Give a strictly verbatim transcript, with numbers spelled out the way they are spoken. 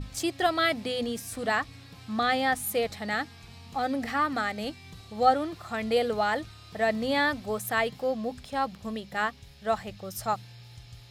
चित्रमा डेनी सुरा, माया सेठना, अनघा माने, वरुण खण्डेलवाल र नेहा गोसाईको मुख्य भूमिका रहेको छ।